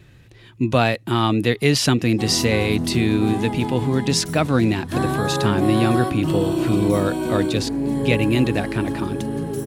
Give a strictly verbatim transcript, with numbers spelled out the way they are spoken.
But um, there is something to say to the people who are discovering that for the first time, the younger people who are, are just getting into that kind of content.